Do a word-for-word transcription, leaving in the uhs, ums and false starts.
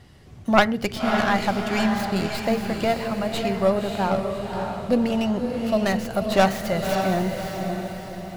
Martin Luther King, I Have a Dream speech, they forget how much he wrote about the meaningfulness of justice and